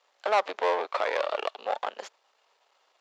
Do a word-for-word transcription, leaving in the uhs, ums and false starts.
a lot of people require a lot more honest